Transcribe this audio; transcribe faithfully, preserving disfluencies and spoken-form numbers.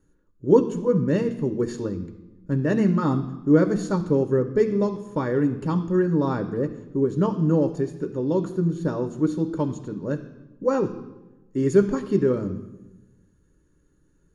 Woods were made for whistling, and any man who ever sat over a big log fire in Camperin Library who has not noticed that the logs themselves whistle constantly, well, he is a pachyderm.